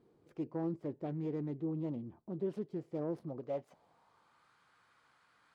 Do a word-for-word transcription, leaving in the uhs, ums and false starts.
Koncert Mire Medunjanin održat će se osmog decembra.